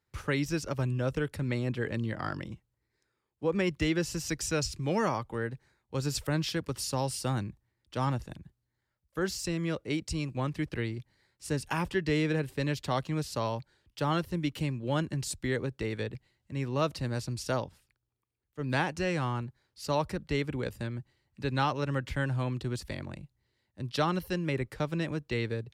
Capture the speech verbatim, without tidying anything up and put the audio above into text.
praises of another commander in your army. What made David's success more awkward was his friendship with Saul's son, Jonathan. First Samuel eighteen, one through three says, after David had finished talking with Saul, Jonathan became one in spirit with David, and he loved him as himself. From that day on, Saul kept David with him and did not let him return home to his family. And Jonathan made a covenant with David